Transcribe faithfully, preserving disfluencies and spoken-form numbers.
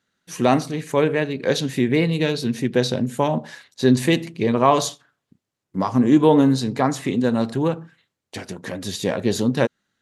pflanzlich, vollwertig, essen viel weniger, sind viel besser in Form, sind fit, gehen raus, machen Übungen, sind ganz viel in der Natur. Ja, du könntest ja Gesundheit